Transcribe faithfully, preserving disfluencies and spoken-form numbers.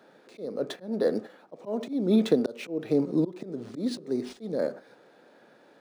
Kim attending a party meeting that showed him looking visibly thinner.